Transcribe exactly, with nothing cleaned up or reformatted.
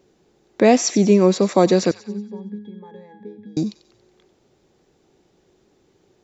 breastfeeding also forges a close bond between mother and baby